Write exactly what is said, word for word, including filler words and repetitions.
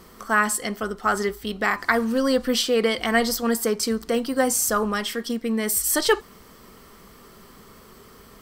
class and for the positive feedback. I really appreciate it, and I just want to say too, thank you guys so much for keeping this such a